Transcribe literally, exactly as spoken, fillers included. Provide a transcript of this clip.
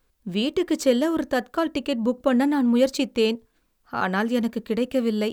வீட்டுக்குச் செல்ல ஒரு Tatkal ticket book பண்ண நான் முயற்சித்தேன், ஆனால் எனக்கு கிடைக்கவில்லை.